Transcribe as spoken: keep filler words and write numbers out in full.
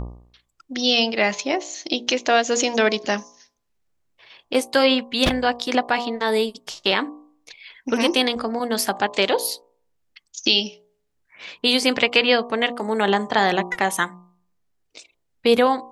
Bien, gracias. ¿Y qué estabas haciendo ahorita? Estoy viendo aquí la página de IKEA porque Ujú. tienen como unos zapateros Sí. y yo siempre he querido poner como uno a la entrada de la casa, pero